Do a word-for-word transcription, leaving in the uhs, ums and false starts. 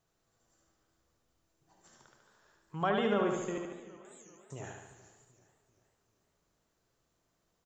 Малиновый свет.